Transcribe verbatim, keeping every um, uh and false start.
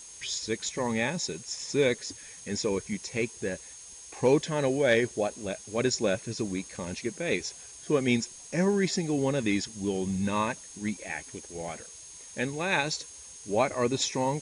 six strong acids, six, and so if you take the proton away, what, le what is left is a weak conjugate base. So it means every single one of these will not react with water. And last, what are the strong